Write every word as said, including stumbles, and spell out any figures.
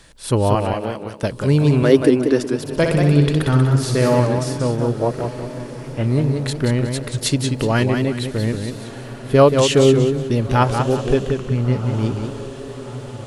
So on I went with that gleaming lake in the distance, beckoning me to come and sail on its silver water. And inexperience, conceited, blinded inexperience, failed to show the impassable pit between it and me.